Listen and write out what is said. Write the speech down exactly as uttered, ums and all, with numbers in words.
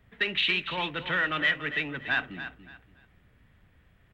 think she called the turn on everything that's happened.